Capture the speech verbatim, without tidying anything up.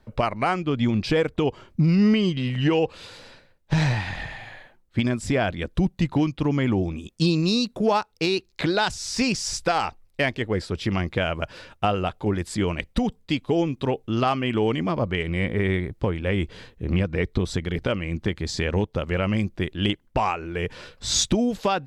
parlando di un certo Miglio. Finanziaria, tutti contro Meloni, iniqua e classista. E anche questo ci mancava alla collezione, tutti contro la Meloni, ma va bene. E poi lei eh, mi ha detto segretamente che si è rotta veramente le palle, stufa